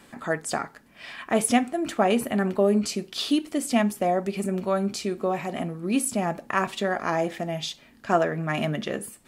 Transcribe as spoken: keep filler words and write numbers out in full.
cardstock. I stamped them twice, and I'm going to keep the stamps there because I'm going to go ahead and restamp after I finish coloring my images.